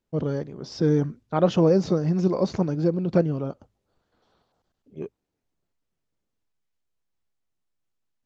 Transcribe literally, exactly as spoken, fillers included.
مرة يعني، بس آه، معرفش هو هينزل هينزل اصلا اجزاء منه تانية ولا لا.